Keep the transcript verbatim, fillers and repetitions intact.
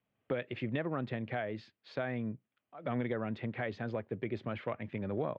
But if you've never run ten Ks, saying I'm going to go run ten K sounds like the biggest, most frightening thing in the world.